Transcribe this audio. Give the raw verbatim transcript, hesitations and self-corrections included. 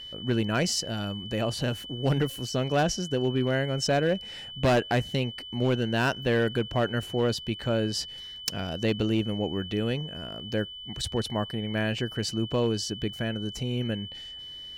really nice. Um, they also have wonderful sunglasses that we'll be wearing on Saturday. But I think more than that, they're a good partner for us because uh, they believe in what we're doing. Uh, their sports marketing manager, Chris Lupo, is a big fan of the team, and